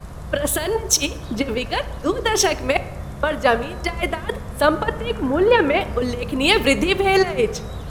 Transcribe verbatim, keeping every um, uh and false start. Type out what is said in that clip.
प्रसन्न छी जे विगत दू दशक में पर जमीन जायदाद संपत्तिक मूल्य में उल्लेखनीय वृद्धि भेल अछि।